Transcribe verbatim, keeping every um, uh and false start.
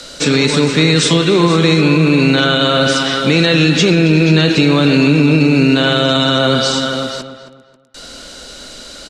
يوسوس في صدور الناس من الجنة والناس